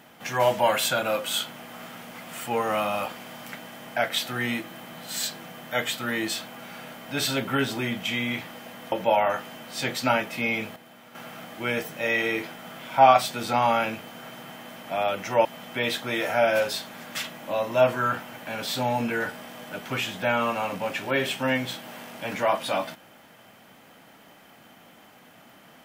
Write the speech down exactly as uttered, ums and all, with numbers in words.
drawbar setups for uh, X three X threes. This is a Grizzly G bar six nineteen with a Haas design uh, draw. Basically, it has a lever and a cylinder that pushes down on a bunch of wave springs and drops out.